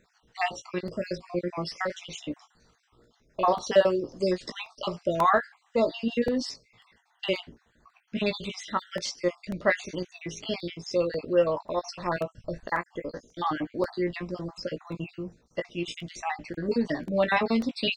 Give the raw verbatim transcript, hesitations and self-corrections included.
has glucose or scar tissue. Also, there's length of bar that you use. It manages how much the compression into your skin is, so it will also have a factor on what your dimple looks like when you, if you should decide to remove them. When I went to take